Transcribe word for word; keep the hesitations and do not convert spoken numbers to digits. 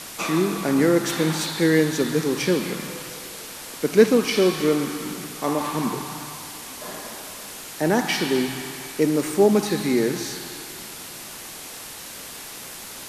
you and your experience of little children. But little children are not humble. And actually, in the formative years,